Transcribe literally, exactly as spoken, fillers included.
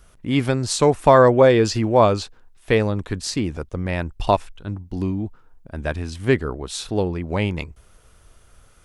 Even so far away as he was, Phelan could see that the man puffed and blew, and that his vigor was slowly waning.